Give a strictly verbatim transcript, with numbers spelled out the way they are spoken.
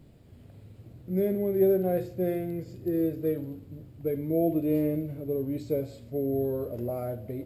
And then one of the other nice things is they they molded in a little recess for a live bait